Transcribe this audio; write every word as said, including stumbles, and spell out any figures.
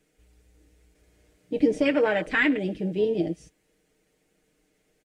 You can save a lot of time and inconvenience.